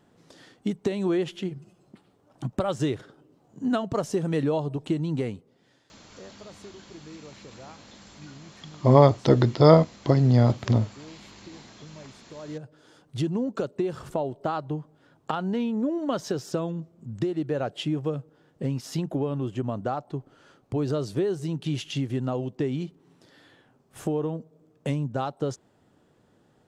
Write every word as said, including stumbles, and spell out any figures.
E tenho este prazer, não para ser melhor do que ninguém. É para ser o primeiro a chegar e o último. Ah, тогда понятно. Uma história de nunca ter faltado a nenhuma sessão deliberativa em cinco anos de mandato, pois as vezes em que estive na U T I foram em datas